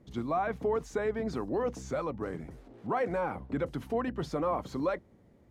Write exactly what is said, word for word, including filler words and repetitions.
July fourth savings are worth celebrating. Right now, get up to forty percent off select